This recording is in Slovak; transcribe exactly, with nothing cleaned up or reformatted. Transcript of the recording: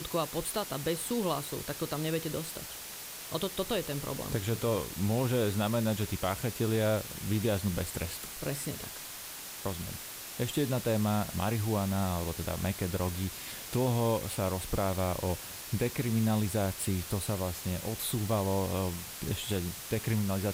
skutková podstata bez súhlasu, tak to tam neviete dostať. O to, toto je ten problém. Takže to môže znamenať, že tí páchatelia vyviaznú bez trestu. Presne tak. Rozumiem. Ešte jedna téma, marihuana, alebo teda mäkké drogy. Dlho sa rozpráva o dekriminalizácii, to sa vlastne odsúvalo, ešte dekriminalizácia